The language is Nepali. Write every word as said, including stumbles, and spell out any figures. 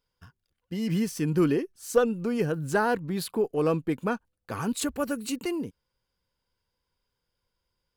पिभी सिन्धुले सन् दुई हजार बिसको ओलम्पिकमा काँस्य पदक जितिन् नि।